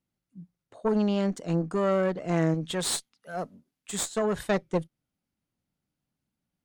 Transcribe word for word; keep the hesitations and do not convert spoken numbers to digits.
poignant and good and just uh, just so effective